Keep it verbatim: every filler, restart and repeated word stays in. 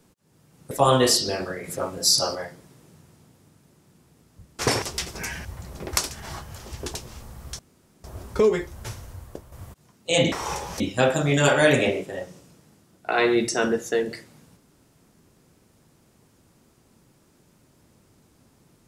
Fondest memory from this summer. Kobe. Andy, how come you're not writing anything? I need time to think.